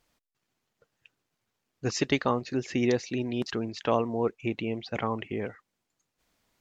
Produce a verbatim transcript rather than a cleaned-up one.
The city council seriously needs to install more A T Ms around here.